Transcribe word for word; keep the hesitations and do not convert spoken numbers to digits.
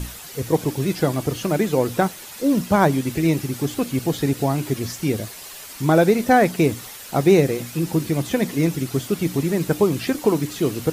è proprio così, cioè una persona risolta, un paio di clienti di questo tipo se li può anche gestire. Ma la verità è che avere in continuazione clienti di questo tipo diventa poi un circolo vizioso,